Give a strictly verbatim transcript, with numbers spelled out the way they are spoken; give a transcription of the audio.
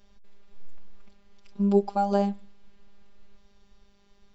буква Л.